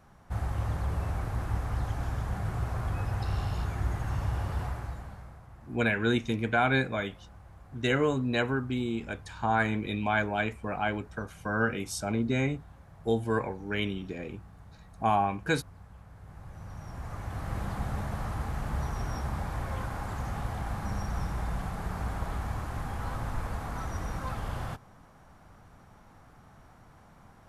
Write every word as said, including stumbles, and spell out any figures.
When I really think about it, like there will never be a time in my life where I would prefer a sunny day over a rainy day. Um, because